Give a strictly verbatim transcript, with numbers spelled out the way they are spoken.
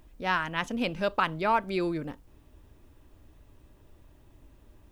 อย่านะฉันเห็นเธอปั่นยอดวิวอยู่น่ะ